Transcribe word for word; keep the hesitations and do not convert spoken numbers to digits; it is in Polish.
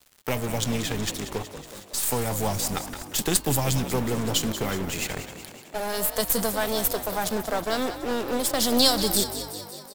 sprawy ważniejsze niż tylko swoja własna. Czy to jest poważny problem w naszym kraju dzisiaj? Zdecydowanie jest to poważny problem. Myślę, że nie od dziś.